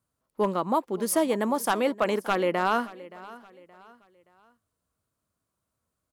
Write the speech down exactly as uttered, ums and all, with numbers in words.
உங்க அம்மா புதுசா என்னமோ சமையல் பண்ணிருக்காளேடா.